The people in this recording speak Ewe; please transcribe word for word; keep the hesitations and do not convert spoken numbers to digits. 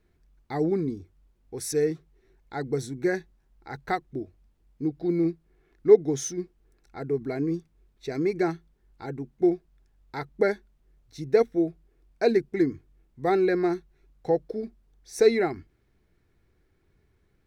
awuni, ose, agbezuge, akakpo, nukunu, logosu, aɖoblanui, tsiamigã, aɖukpo, akpe, dzideƒo, elikplim, banlema, kɔku, seyram.